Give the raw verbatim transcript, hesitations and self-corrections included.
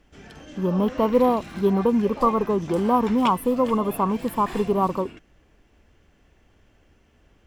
என்னை தவிர என்னுடன் இருப்பவர்கள் எல்லாருமே அசைவ உணவு சமைத்து சாப்பிடுகிறார்கள்.